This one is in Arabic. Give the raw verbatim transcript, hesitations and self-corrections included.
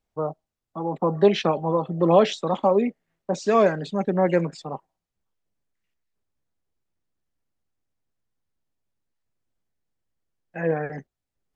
ف- ما بفضلش ما بفضلهاش صراحه قوي. بس اه يعني سمعت ان هو جامد الصراحه. ايوه ايوه.